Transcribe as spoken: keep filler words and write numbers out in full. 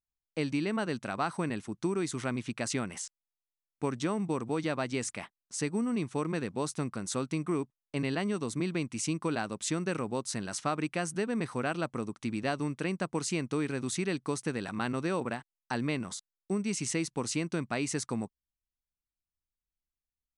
El dilema del trabajo en el futuro y sus ramificaciones. Por John Borbolla Vallesca. Según un informe de Boston Consulting Group, en el año dos mil veinticinco la adopción de robots en las fábricas debe mejorar la productividad un treinta por ciento y reducir el coste de la mano de obra, al menos, un dieciséis por ciento en países como